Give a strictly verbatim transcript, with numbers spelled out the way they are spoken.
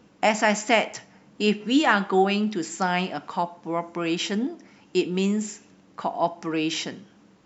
As I said, if we are going to sign a cooperation it means cooperation